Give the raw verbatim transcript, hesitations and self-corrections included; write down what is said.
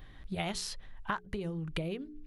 Yes, at the old game.